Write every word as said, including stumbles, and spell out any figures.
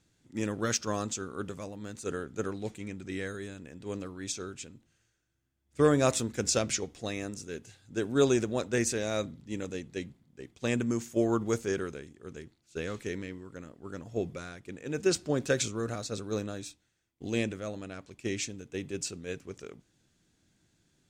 you know, restaurants or, or developments that are that are looking into the area and, and doing their research and throwing out some conceptual plans that, that really the one they say, uh, you know, they, they, they plan to move forward with it, or they or they say, okay, maybe we're gonna we're gonna hold back. And and at this point, Texas Roadhouse has a really nice land development application that they did submit with the